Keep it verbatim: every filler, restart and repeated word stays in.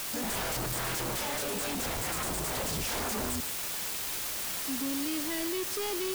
दिल हल चली